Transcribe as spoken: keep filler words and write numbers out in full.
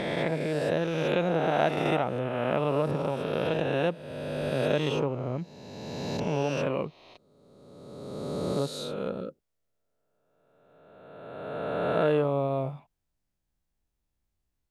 الشغل بس. ايوه